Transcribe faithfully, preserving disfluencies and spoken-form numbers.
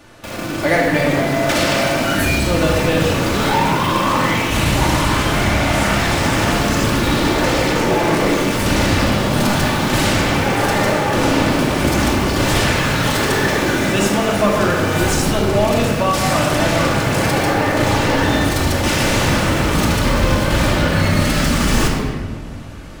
I got a grenade. So that's fish. This motherfucker, this is the longest boss fight ever.